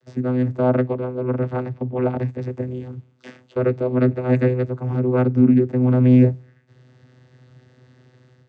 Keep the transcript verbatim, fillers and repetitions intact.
Y también estaba recordando los refranes populares que se tenían, sobre todo por el tema de que a mí me toca madrugar duro. Yo tengo una amiga